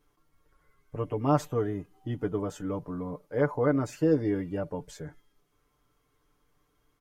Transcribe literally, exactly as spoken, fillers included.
Πρωτομάστορη, είπε το Βασιλόπουλο, έχω ένα σχέδιο για απόψε.